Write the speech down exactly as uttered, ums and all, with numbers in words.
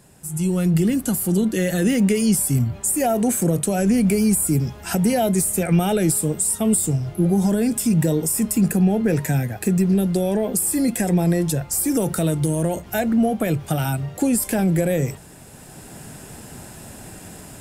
diiwaangelinta fudud ee adeegga eSIM si aad u furato adeegga eSIM haddii aad isticmaalayso Samsung ugu horeyntii gal settingka mobilkaaga kadibna dooro SIM card manager sidoo kale dooro add mobile plan ku iskaan garee